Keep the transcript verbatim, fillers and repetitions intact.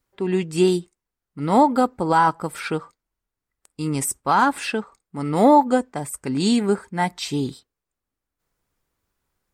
у людей много плакавших и не спавших много тоскливых ночей.